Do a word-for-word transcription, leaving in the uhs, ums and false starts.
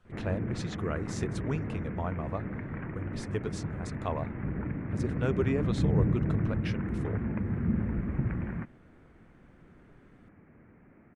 Clem, Missus Gray, sits winking at my mother when Miss Ibbotson has a colour, as if nobody ever saw a good complexion before.